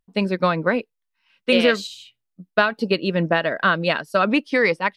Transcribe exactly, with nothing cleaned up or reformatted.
things are going great. Things Ish. are about to get even better. Um, yeah. So I'd be curious. Actually,